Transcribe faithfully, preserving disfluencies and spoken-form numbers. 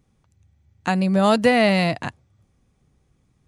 אני מאוד...